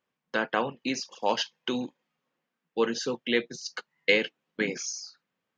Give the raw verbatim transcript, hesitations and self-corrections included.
The town is host to Borisovlebsk Air Base.